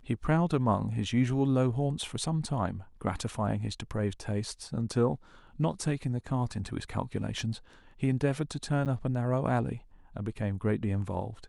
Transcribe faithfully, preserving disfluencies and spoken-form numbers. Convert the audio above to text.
He prowled among his usual low haunts for some time, gratifying his depraved tastes, until, not taking the cart into his calculations, he endeavoured to turn up a narrow alley, and became greatly involved.